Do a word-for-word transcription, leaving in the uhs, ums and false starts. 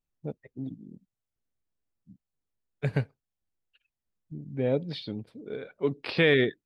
Ja, das stimmt. Äh, Okay.